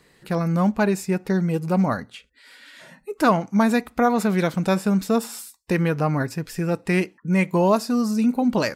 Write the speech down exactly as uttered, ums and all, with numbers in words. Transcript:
que ela não parecia ter medo da morte. Então, mas é que pra você virar fantasma, você não precisa ter medo da morte, você precisa ter negócios incompletos.